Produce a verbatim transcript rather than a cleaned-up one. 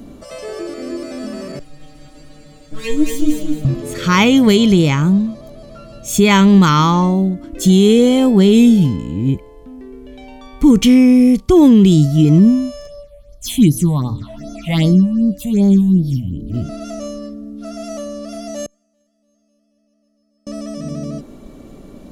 财为粮，相茅结为雨。不知洞里云，去作人间雨。